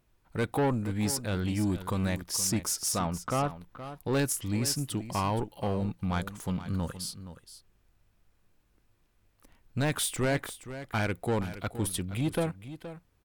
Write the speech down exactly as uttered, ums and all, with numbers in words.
Recorded with a Lewitt Connect six sound card, let's listen to our own microphone noise. Next track, I recorded acoustic guitar,